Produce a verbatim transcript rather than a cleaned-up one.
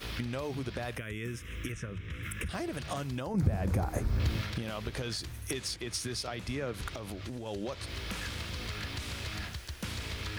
You know who the bad guy is. It's a kind of an unknown bad guy, you know, because it's it's this idea of, of well, what